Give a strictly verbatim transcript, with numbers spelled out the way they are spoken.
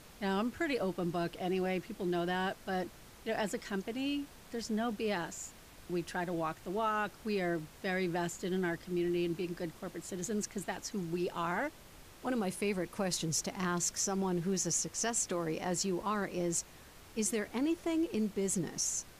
Yeah, I'm pretty open book anyway. People know that. But you know, as a company, there's no B S. We try to walk the walk. We are very vested in our community and being good corporate citizens because that's who we are. One of my favorite questions to ask someone who's a success story, as you are, is, is there anything in business